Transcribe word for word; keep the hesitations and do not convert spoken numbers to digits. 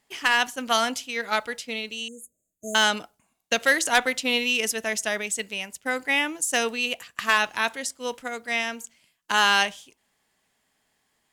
have some volunteer opportunities. Um, the first opportunity is with our Starbase Advanced program. So we have after-school programs. Uh,